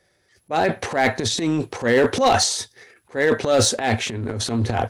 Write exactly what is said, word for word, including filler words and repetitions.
by practicing Prayer Plus, Prayer Plus action of some type.